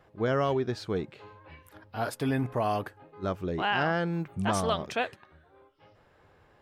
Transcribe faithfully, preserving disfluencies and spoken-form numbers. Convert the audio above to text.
Where are we this week? Uh, still in Prague. Lovely. Wow. And Mark. That's a long trip.